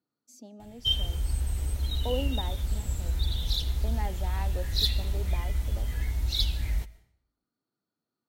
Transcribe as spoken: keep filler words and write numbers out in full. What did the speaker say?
em cima nos céus, ou embaixo na terra, ou nas águas que estão debaixo da terra.